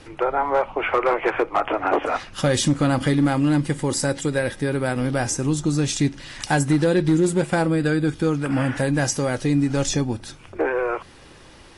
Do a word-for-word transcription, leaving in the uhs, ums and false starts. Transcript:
دارم و خوشحالم که خدمتتون هستم. خواهش میکنم. خیلی ممنونم که فرصت رو در اختیار برنامه بحث روز گذاشتید. از دیدار دیروز بفرمایید آقای دکتر، مهمترین دستاوردهای این دیدار چه بود؟